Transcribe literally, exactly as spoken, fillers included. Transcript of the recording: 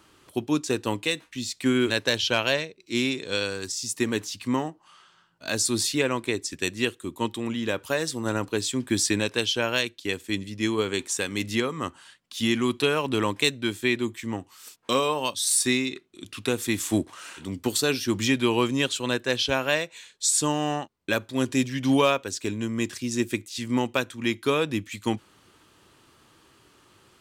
propos de cette enquête, puisque Natacha Ray est euh, systématiquement associée à l'enquête. C'est-à-dire que quand on lit la presse, on a l'impression que c'est Natacha Ray qui a fait une vidéo avec sa médium, qui est l'auteur de l'enquête de faits et documents. Or, c'est tout à fait faux. Donc pour ça, je suis obligé de revenir sur Natacha Ray sans la pointer du doigt, parce qu'elle ne maîtrise effectivement pas tous les codes, et puis qu'on